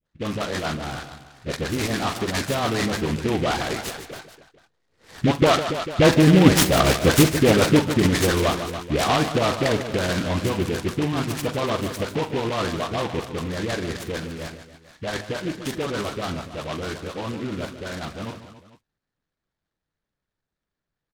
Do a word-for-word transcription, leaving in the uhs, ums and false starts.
jonka elämää, että siihen asti näin saaliimme tuntuu vähäistä. Mutta täytyy muistaa, että sitkeällä tutkimisella ja aikaa käyttäen on sovitettu tuhansista palasista koko lailla aukottomia järjestelmiä, ja että yksi todella kannattava löytö on yllättäen antanut